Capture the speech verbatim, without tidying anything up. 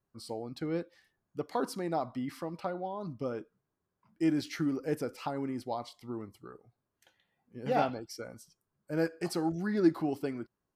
and soul into it. The parts may not be from Taiwan, but it is true. It's a Taiwanese watch through and through. If yeah. that makes sense. And it, it's a really cool thing that